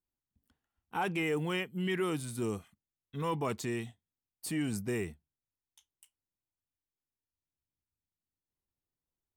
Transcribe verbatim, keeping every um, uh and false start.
A ga-enwe mmiri ozuzo n'ụbọchị Tuesday.